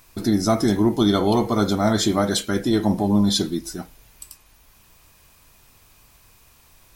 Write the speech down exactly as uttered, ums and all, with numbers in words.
Utilizzati nel gruppo di lavoro per ragionare sui vari aspetti che compongono il servizio.